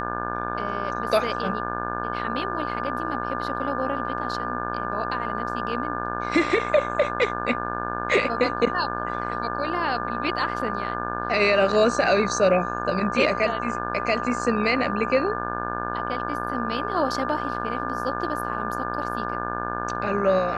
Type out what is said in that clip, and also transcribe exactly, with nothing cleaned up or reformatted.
آآ بس تحفة. يعني الحمام والحاجات دي ما باحبش آكلها برّه البيت عشان آآ باوقّع على نفسي جامد. فباكلها باكلها في البيت أحسن يعني. هي رغوصة أوي بصراحة. طب أنتِ أكلتِ جدًا. أكلتِ السمان قبل كده؟ أكلت السمان، هو شبه الفراخ بالضبط بس على مسكّر سيكا. الله!